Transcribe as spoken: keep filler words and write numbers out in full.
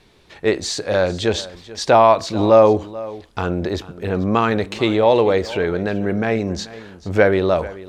It's uh, just starts low and is in a minor key all the way through and then remains very low.